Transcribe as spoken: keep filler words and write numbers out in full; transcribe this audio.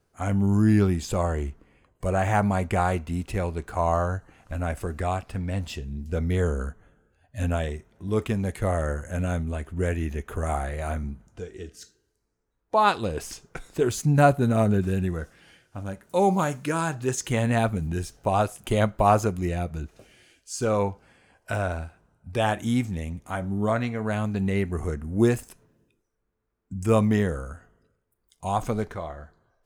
I'm really sorry, but I had my guy detail the car, and I forgot to mention the mirror. And I look in the car, and I'm like ready to cry. I'm the, it's spotless. There's nothing on it anywhere. I'm like, oh my God, this can't happen. This pos- can't possibly happen. So uh, that evening, I'm running around the neighborhood with the mirror off of the car,